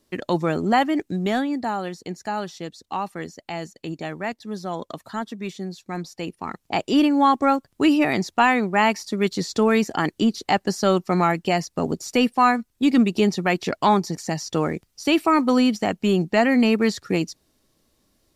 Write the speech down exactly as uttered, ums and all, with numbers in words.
over eleven million dollars in scholarships offers as a direct result of contributions from State Farm. At Eating While Broke, we hear inspiring rags to riches stories on each episode from our guests, but with State Farm, you can begin to write your own success story. State Farm believes that being better neighbors creates